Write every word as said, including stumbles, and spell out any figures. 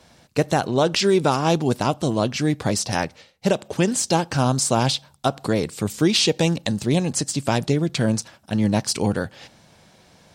Get that luxury vibe without the luxury price tag. Hit up quince.com slash upgrade for free shipping and three sixty-five day returns on your next order.